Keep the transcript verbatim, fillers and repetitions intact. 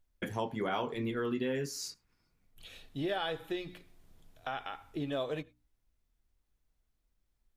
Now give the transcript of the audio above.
help you out in the early days? Yeah, I think, uh, you know, and it,